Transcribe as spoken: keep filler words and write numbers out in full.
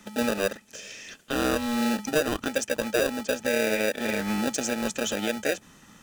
um, bueno, antes te he contado muchas de, eh, muchos de nuestros oyentes